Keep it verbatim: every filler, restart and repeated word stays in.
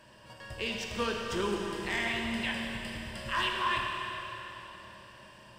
It's good to end. I like